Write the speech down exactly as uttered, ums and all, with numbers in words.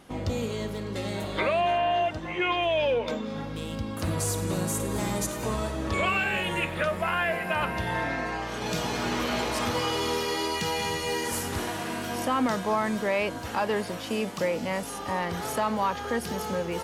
God jul! Fröhliche Weihnachten! Some are born great, others achieve greatness, and some watch Christmas movies